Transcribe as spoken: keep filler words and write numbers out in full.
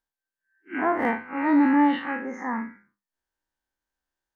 Добре, але не маєш ходити сам.